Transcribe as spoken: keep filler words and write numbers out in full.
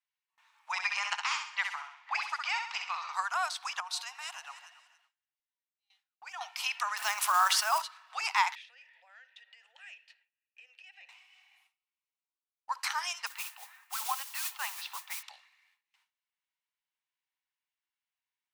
We begin to act different. We forgive people who hurt us. We don't stay mad at them. We don't keep everything for ourselves. We actually learn to delight in giving. We're kind to people. We want to do things for people.